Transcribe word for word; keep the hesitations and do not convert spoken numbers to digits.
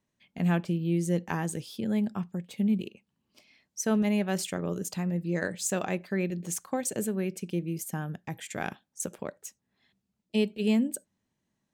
and how to use it as a healing opportunity. So many of us struggle this time of year, so I created this course as a way to give you some extra support. It begins